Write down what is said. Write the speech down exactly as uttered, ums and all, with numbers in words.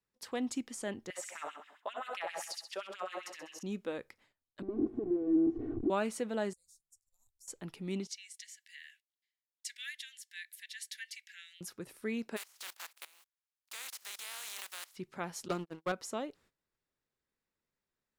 twenty percent discount on our guest, John Darlington's new book, Why Civilizations Collapse and Communities Disappear. To buy John's book for just twenty pounds with free postage and packing, go to the Yale University Press London website